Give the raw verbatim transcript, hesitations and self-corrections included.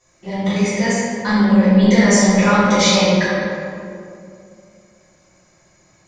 Queden restes en l'ermita de Sant Roc de Xèrica.